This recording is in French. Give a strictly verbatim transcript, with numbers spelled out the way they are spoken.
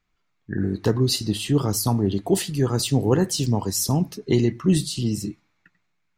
Le tableau ci-dessus rassemble les configurations relativement récentes et les plus utilisées.